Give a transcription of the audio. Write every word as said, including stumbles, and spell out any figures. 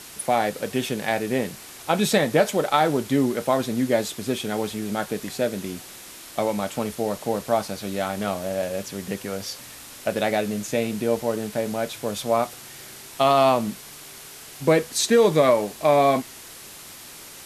five edition added in. I'm just saying that's what I would do if I was in you guys' position. I wasn't using my fifty seventy uh, with my twenty-four core processor. Yeah, I know. Uh, that's ridiculous. Uh, that I got an insane deal for it. Didn't pay much for a swap. Um, but still, though, um,